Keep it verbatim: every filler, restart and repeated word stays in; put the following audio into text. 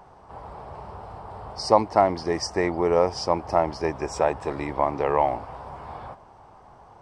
Sometimes they stay with us, sometimes they decide to leave on their own.